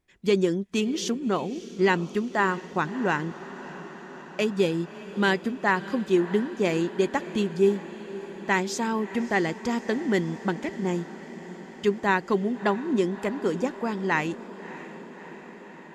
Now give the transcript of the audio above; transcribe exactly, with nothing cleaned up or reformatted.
và những tiếng súng nổ làm chúng ta hoảng loạn. Ấy vậy mà chúng ta không chịu đứng dậy để tắt tivi. Tại sao chúng ta lại tra tấn mình bằng cách này? Chúng ta không muốn đóng những cánh cửa giác quan lại.